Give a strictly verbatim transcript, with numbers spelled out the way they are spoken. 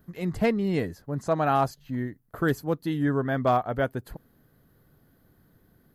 in ten years, when someone asked you, Chris, what do you remember about the... Tw-